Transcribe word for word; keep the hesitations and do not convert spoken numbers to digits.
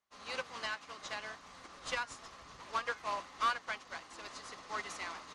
Beautiful natural cheddar, just wonderful on a French bread. So it's just a gorgeous sandwich.